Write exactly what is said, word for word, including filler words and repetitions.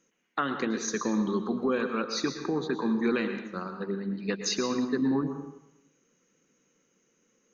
Anche nel secondo dopoguerra si oppose con violenza alle rivendicazioni del movimento.